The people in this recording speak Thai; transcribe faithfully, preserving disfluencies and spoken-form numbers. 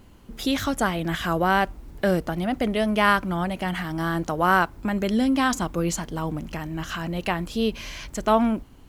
พี่เข้าใจนะคะว่าเออตอนนี้มันเป็นเรื่องยากเนาะในการหางานแต่ว่ามันเป็นเรื่องยากสำหรับบริษัทเราเหมือนกันนะคะในการที่จะต้อง